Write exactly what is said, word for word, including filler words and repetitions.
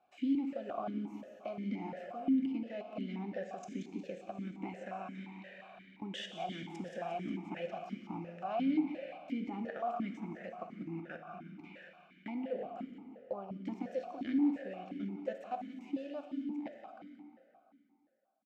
viele von uns in der frühen Kindheit gelernt, dass es wichtig ist, immer besser und schneller zu sein und weiterzukommen, weil wir dann Aufmerksamkeit bekommen haben. Ein Lob. Und das hat sich gut angefühlt und das haben viele von uns einfach gemacht.